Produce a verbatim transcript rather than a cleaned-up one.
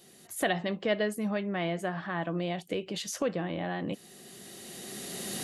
Szeretném kérdezni, hogy mely ez a három érték, és ez hogyan jelenik?